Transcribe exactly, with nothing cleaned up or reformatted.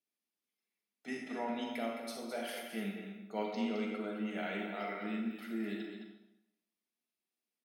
Bu bron i gant o fechgyn godi o'i gwelyau ar yr un pryd.